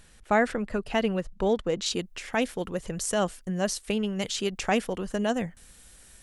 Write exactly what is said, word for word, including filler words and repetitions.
Far from coquetting with Boldwood, she had trifled with himself, and thus feigning that she had trifled with another.